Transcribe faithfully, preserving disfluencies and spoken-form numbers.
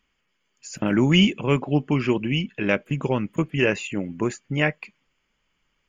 Saint-Louis regroupe aujourd'hui la plus grande population bosniaque.